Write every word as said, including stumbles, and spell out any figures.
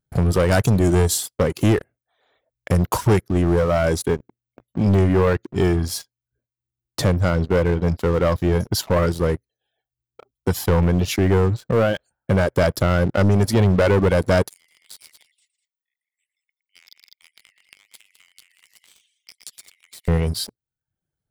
and was like, I can do this like here, and quickly realized that New York is ten times better than Philadelphia as far as like the film industry goes. Right. And at that time, I mean, it's getting better, but at that time, experience